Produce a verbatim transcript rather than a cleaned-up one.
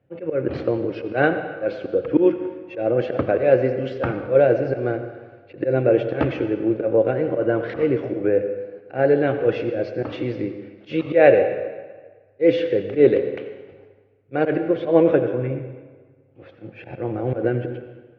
که وارد استانبول شدم در سوداتور، شهرام شفری عزیز، دوست همکار عزیز من که دلم براش تنگ شده بود و واقعا این آدم خیلی خوبه، اهل نقاشی اصلا چیزی، جیگره، عشق، دله. من رو دید گفت آقا میخوای بخونی؟ گفتم شهرام من اومدم اینجا